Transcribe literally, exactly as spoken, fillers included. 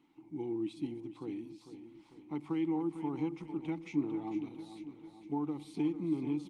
will receive the praise. I pray, Lord, for a hedge of protection around us. Ward off Satan and his